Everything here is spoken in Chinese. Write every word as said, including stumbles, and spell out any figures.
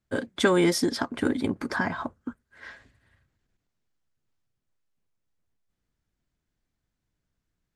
呃就业市场就已经不太好了。